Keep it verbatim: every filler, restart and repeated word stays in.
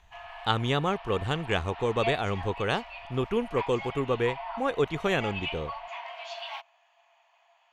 আমি আমাৰ প্ৰধান গ্ৰাহকৰ বাবে আৰম্ভ কৰা নতুন প্ৰকল্পটোৰ বাবে মই অতিশয় আনন্দিত।